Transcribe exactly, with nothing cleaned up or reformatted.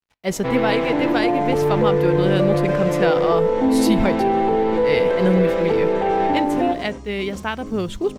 Altså, det var ikke, det var ikke vist for mig, om det var noget, jeg nogensinde kom til at sige højt til øh, andet end min familie. Indtil, at øh, jeg starter på skuespil.